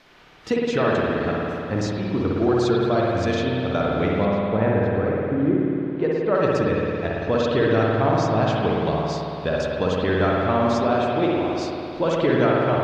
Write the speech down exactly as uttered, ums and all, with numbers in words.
Take charge of your health and speak with a board-certified physician about a weight loss plan that's right for you. Get started today at plushcare dot com slash weight loss. That's plushcare dot com slash weight loss. plushcare dot com